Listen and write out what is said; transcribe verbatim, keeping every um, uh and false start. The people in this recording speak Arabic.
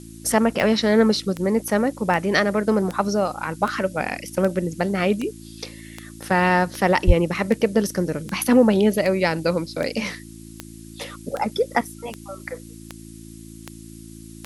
سمك قوي عشان انا مش مدمنه سمك، وبعدين انا برضو من محافظه على البحر، فالسمك بالنسبه لنا عادي. ف... فلا يعني بحب الكبده الاسكندراني، بحسها مميزه قوي عندهم شويه. واكيد اسماك ممكن.